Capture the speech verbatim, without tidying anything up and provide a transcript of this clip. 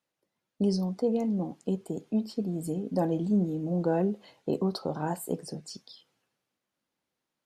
Ils ont également été utilisés dans les lignées mongoles et autres races exotiques.